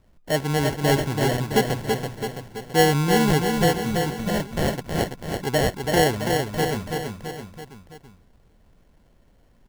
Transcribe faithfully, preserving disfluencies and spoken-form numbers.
as an illustration of the antithesis, the numerous persons without